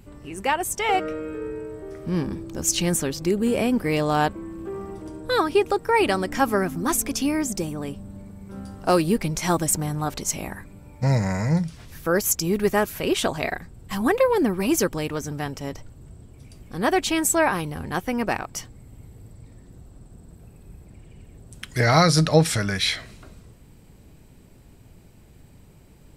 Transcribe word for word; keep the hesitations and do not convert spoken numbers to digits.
He's got a stick. Hmm, those chancellors do be angry a lot. Oh, he'd look great on the cover of Musketeers Daily. Oh, you can tell this man loved his hair. Mm. First dude without facial hair. I wonder when the razor blade was invented. Another chancellor I know nothing about. Ja, sind auffällig.